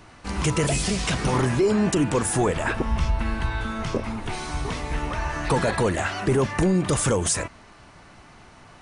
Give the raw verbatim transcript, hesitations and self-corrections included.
que te refresca por dentro y por fuera. Coca-Cola, pero punto frozen.